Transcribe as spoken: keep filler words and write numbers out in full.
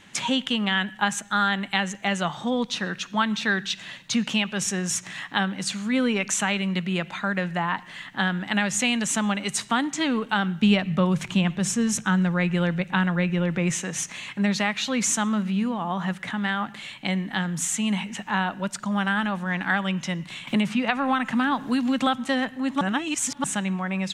taking on us on as, as a whole church, one church, two campuses. Um, it's really exciting to be a part of that. Um, and I was saying to someone, it's fun to um, be at both campuses on the regular on a regular basis. And there's actually some of you all have come out and um, seen uh, what's going on over in Arlington. And if you ever want to come out, we would love to. We'd love to. I used to Sunday morning is